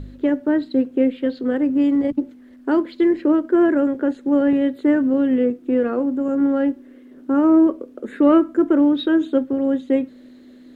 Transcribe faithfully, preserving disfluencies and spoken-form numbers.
Kepasi kiešės marginiai, aukštin šoka rankas loja, cebulį kiraudvanuoj, šoka prūsas su prūsiai.